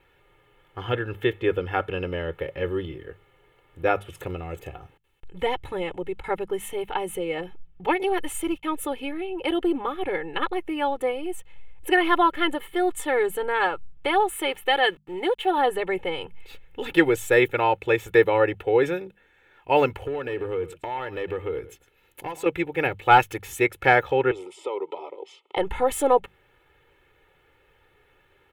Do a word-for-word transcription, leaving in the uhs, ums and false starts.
one hundred fifty of them happen in America every year. That's what's coming to our town. That plant will be perfectly safe, Isaiah. Weren't you at the city council hearing? It'll be modern, not like the old days. It's gonna have all kinds of filters and uh, fail-safes that'll neutralize everything. Like it was safe in all places they've already poisoned? All in poor neighborhoods are neighborhoods. Also, people can have plastic six-pack holders and soda bottles. And personal...